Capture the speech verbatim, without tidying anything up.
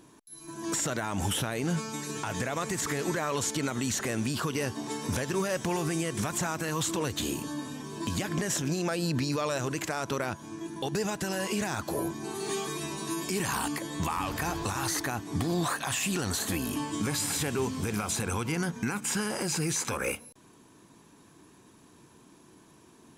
Saddám Husajn a dramatické události na Blízkém východě ve druhé polovině dvacátého století. Jak dnes vnímají bývalého diktátora obyvatelé Iráku? Irák. Válka, láska, Bůh a šílenství. Ve středu ve dvacet hodin na C S History.